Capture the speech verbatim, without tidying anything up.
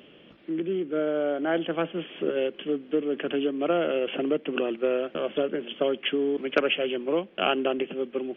እንግዲህ በናይል ተፋሰስ ትብብር ከተጀመረ ሰንበት ብሏል። በአስራ ዘጠኝ ስልሳዎቹ መጨረሻ ጀምሮ አንዳንድ የትብብር